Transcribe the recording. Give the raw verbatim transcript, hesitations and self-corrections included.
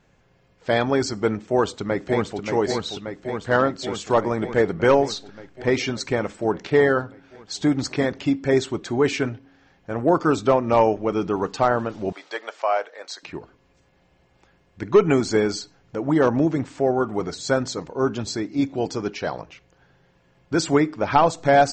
Families have been forced to make painful choices. Parents are struggling to pay the bills, patients can't afford care, students can't keep pace with tuition, and workers don't know whether their retirement will be dignified and secure. The good news is that we are moving forward with a sense of urgency equal to the challenge. This week, the House passed